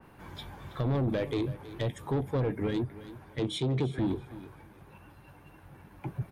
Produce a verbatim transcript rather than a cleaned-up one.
Come on Batty, let's go for a drink and sink a few.